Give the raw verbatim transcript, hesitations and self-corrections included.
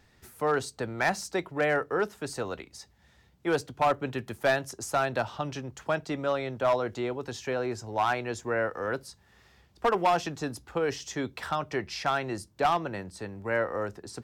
First domestic rare earth facilities. U S Department of Defense signed a one hundred twenty million dollars deal with Australia's Lynas Rare Earths. It's part of Washington's push to counter China's dominance in rare earth supply.